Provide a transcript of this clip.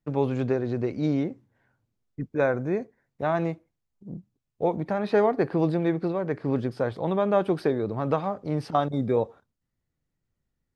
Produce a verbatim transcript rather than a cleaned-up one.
bozucu derecede iyi tiplerdi. Yani o bir tane şey vardı ya, Kıvılcım diye bir kız vardı ya, kıvırcık saçlı. Onu ben daha çok seviyordum. Hani daha insaniydi o.